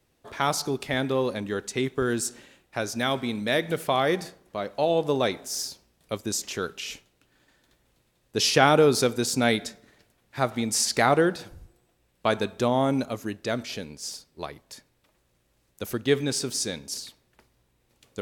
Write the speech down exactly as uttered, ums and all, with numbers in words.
Paschal candle and your tapers has now been magnified by all the lights of this church. The shadows of this night have been scattered by the dawn of redemption's light, the forgiveness of sins, the